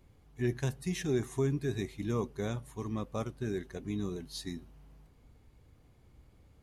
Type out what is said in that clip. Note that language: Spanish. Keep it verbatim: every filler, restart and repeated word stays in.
El castillo de Fuentes de Jiloca forma parte del Camino del Cid.